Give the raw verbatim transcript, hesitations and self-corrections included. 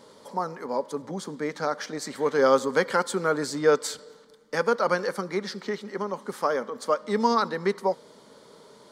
Braucht man überhaupt so einen Buß- und Betag? Schließlich wurde er ja so wegrationalisiert. Er wird aber in evangelischen Kirchen immer noch gefeiert, und zwar immer an dem Mittwoch.